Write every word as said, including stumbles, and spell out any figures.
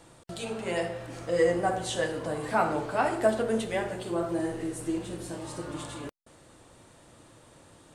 W gimpie y, napiszę tutaj Hanuka i każda będzie miała takie ładne zdjęcie w sali czterdzieści jeden.